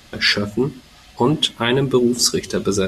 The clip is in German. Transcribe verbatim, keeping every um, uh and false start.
erschaffen und einen Berufsrichter besetzen.